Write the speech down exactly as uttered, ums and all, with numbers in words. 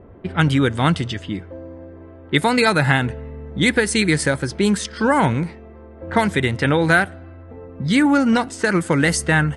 take undue advantage of you. If on the other hand, you perceive yourself as being strong, confident and all that, you will not settle for less than